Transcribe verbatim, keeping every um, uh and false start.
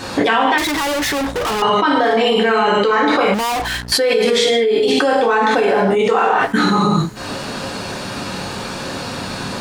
然后但是他又是呃换的那个短腿猫，所以就是一个短腿的女短。